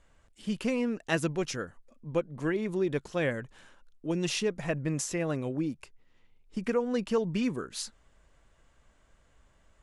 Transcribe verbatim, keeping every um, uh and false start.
He came as a butcher, but gravely declared, when the ship had been sailing a week, he could only kill beavers.